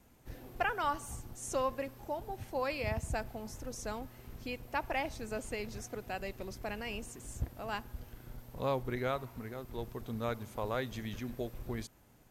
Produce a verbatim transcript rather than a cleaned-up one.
para nós sobre como foi essa construção que está prestes a ser desfrutada aí pelos paranaenses. Olá. Olá, obrigado. Obrigado pela oportunidade de falar e dividir um pouco com isso